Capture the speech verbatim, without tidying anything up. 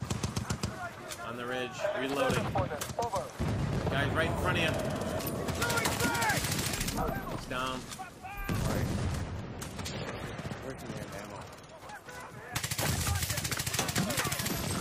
On the ridge, reloading. Guys right in front of you. He's down. Alright. Where's the man ammo?